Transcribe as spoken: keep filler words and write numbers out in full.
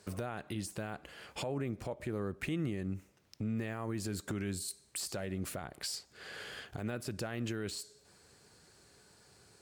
of that is that holding popular opinion now is as good as stating facts. And that's a dangerous